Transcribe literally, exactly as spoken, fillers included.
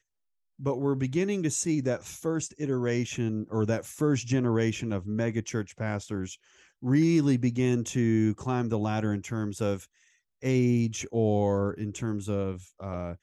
But we're beginning to see that first iteration or that first generation of mega church pastors really begin to climb the ladder in terms of age or in terms of uh,